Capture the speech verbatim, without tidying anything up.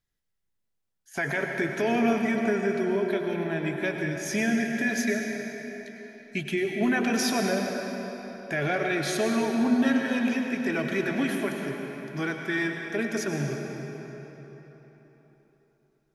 Sacarte todos los dientes de tu boca con un alicate sin anestesia y que una persona te agarre solo un nervio del diente y te lo apriete muy fuerte durante treinta segundos.